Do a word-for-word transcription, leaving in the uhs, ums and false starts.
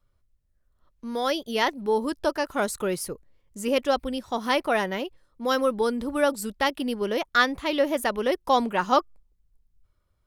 মই ইয়াত বহুত টকা খৰচ কৰিছো। যিহেতু আপুনি সহায় কৰা নাই, মই মোৰ বন্ধুবোৰক জোতা কিনিবলৈ আন ঠাইলৈহে যাবলৈ ক'ম গ্ৰাহক।